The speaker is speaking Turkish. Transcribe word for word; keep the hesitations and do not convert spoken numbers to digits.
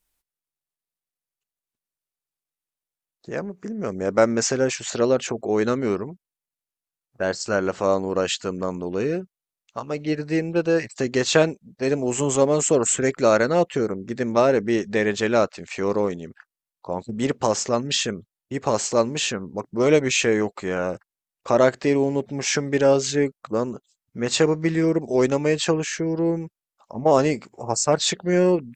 Ya ama bilmiyorum ya, ben mesela şu sıralar çok oynamıyorum. Derslerle falan uğraştığımdan dolayı. Ama girdiğimde de işte geçen dedim uzun zaman sonra sürekli arena atıyorum. Gidin bari bir dereceli atayım. Fiora oynayayım. Kanka bir paslanmışım. Bir paslanmışım. Bak böyle bir şey yok ya. Karakteri unutmuşum birazcık. Lan matchup'ı biliyorum. Oynamaya çalışıyorum. Ama hani hasar çıkmıyor.